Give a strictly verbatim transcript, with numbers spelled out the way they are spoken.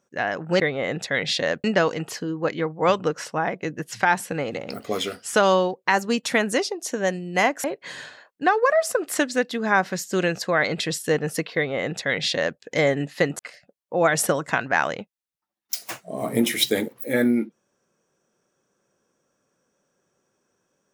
uh, during an internship, window into what your world looks like. It, it's fascinating. My pleasure. So as we transition to the next, now, what are some tips that you have for students who are interested in securing an internship in fintech or Silicon Valley? Oh, interesting. And